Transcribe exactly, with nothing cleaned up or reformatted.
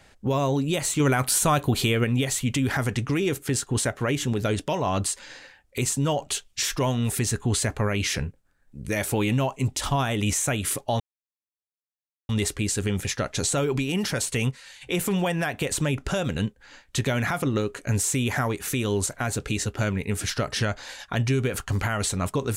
while yes, you're allowed to cycle here, and yes, you do have a degree of physical separation with those bollards, it's not strong physical separation. Therefore, you're not entirely safe on this piece of infrastructure. So it'll be interesting if and when that gets made permanent to go and have a look and see how it feels as a piece of permanent infrastructure and do a bit of a comparison. I've got the